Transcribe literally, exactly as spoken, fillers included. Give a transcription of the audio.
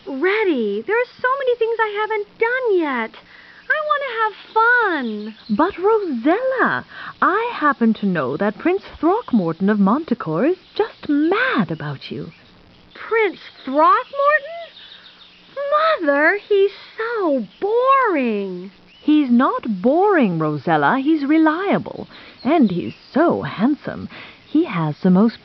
Reddy, there are so many things I haven't done yet. I want to have fun. But, Rosella, I happen to know that Prince Throckmorton of Montecourt is just mad about you. Prince Throckmorton? Mother, he's so boring. He's not boring, Rosella. He's reliable. And he's so handsome. He has the most